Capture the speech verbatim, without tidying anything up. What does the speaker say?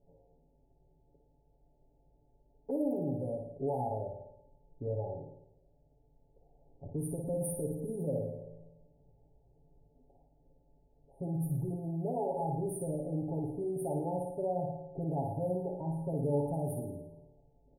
Unde oare eram? Aceste perspective sunt din nou aduse în conștiința noastră când avem astfel de ocazii.